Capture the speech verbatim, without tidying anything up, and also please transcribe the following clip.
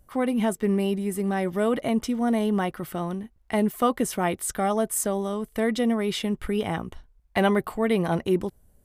Recording has been made using my Rode N T one A microphone and Focusrite Scarlett Solo third generation preamp, and I'm recording on Ableton.